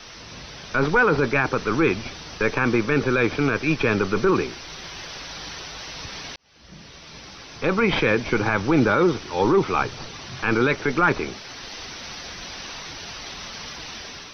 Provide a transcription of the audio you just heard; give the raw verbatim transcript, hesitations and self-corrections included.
As well as a gap at the ridge, there can be ventilation at each end of the building. Every shed should have windows or roof lights and electric lighting.